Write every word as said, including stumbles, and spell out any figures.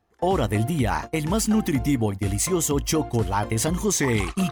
Hora del día, el más nutritivo y delicioso chocolate San José y